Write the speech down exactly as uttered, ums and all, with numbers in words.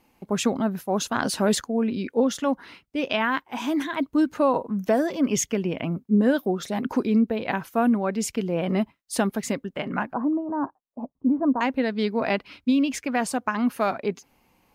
operationer ved Forsvarets Højskole i Oslo, det er, at han har et bud på, hvad en eskalering med Rusland kunne indebære for nordiske lande, som for eksempel Danmark. Og han mener, ligesom dig, Peter Viggo, at vi egentlig ikke skal være så bange for et